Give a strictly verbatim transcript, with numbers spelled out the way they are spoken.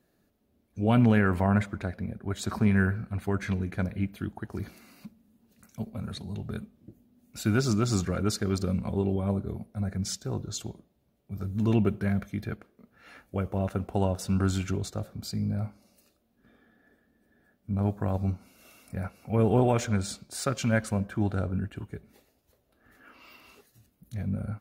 one layer of varnish protecting it, which the cleaner unfortunately kind of ate through quickly. Oh, and there's a little bit. See, this is this is dry. This guy was done a little while ago, and I can still just, with a little bit damp Q-tip, wipe off and pull off some residual stuff I'm seeing now. No problem. Yeah, oil oil washing is such an excellent tool to have in your toolkit. And uh,